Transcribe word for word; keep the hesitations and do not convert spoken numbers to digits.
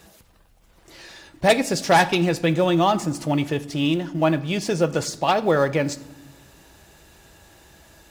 Pegasus tracking has been going on since twenty fifteen, when abuses of the spyware against